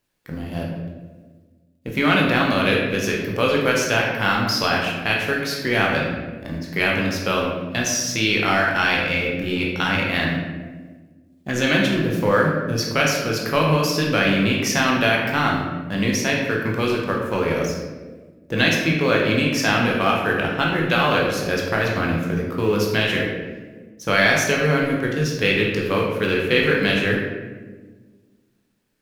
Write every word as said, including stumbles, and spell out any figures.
in my head. If you want to download it, visit composerquest.com slash Patrick Scriabin, and Scriabin is spelled S C R I A B I N. As I mentioned before, this quest was co-hosted by Unique Sound dot com, a new site for composer portfolios. The nice people at Unique Sound have offered one hundred dollars as prize money for the coolest measure. So I asked everyone who participated to vote for their favorite measure,